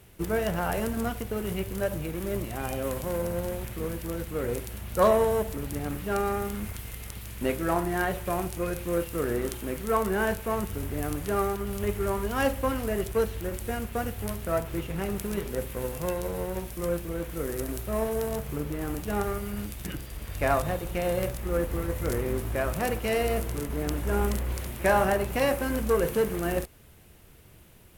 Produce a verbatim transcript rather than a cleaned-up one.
Very high on the monkey told the hickey nut and hit him in the eye. Oh ho, flurry, flurry, flurry. Go, flurry, John. Make her on the ice pond, flurry, flurry, flurry. Make her on the ice pond, flurry, John. Make her on the ice pond and let his foot slip. And twenty-four codfish hang to his lip. Oh ho, flurry, flurry, flurry. And so, flurry, John. Cow had a calf, flurry, flurry, flurry. Cow had a calf, flurry, John. Cow had a calf and the bully stood and laughed.